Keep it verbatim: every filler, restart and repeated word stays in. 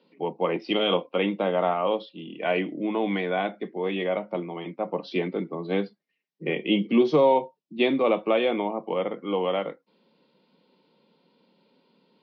por, por encima de los treinta grados y hay una humedad que puede llegar hasta el noventa por ciento. Entonces, eh, incluso yendo a la playa no vas a poder lograr